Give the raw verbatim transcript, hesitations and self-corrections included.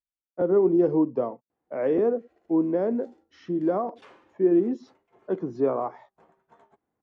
Arraw n Yahuda: Ɛir, Unan, Cila, Firis akked Ziraḥ.